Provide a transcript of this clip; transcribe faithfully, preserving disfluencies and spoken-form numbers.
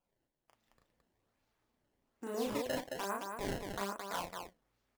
Музыка а а а